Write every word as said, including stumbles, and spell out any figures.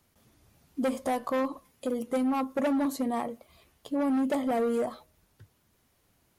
Destacó el tema promocional "Que bonita es la vida".